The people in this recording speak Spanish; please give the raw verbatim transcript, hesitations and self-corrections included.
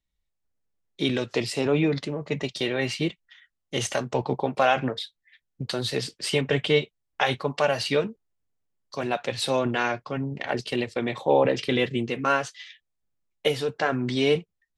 Y lo tercero y último que te quiero decir es tampoco compararnos. Entonces, siempre que hay comparación con la persona, con al que le fue mejor, al que le rinde más, eso también